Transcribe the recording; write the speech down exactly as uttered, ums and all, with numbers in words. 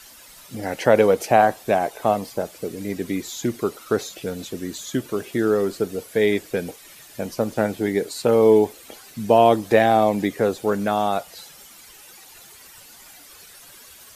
you know, try to attack that concept that we need to be super Christians or these superheroes of the faith, and and sometimes we get so bogged down because we're not